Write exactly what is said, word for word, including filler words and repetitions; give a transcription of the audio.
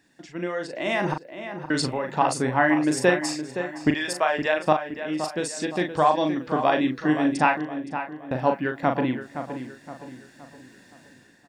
Entrepreneurs and hunters avoid costly hiring mistakes. We do this by identifying a specific problem and providing proven tactics to help your company.